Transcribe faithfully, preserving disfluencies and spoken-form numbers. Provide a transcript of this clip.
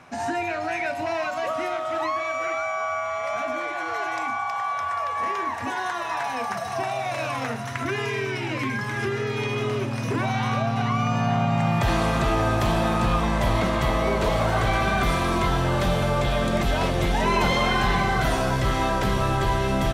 Sing it, ring it, blow it. Let's hear it for these efforts. As we get ready. In five, four, three, two, one.